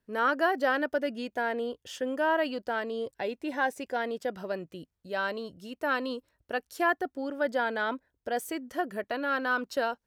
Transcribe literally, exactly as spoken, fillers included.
नागा जानपदगीतानि शृङ्गारयुतानि, ऐतिहासिकानि च भवन्ति, यानि गीतानि प्रख्यातपूर्वजानां प्रसिद्धघटनानां च